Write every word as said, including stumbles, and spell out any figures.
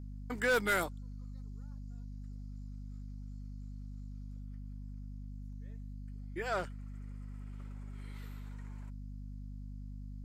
I'm good now. Ready? Yeah.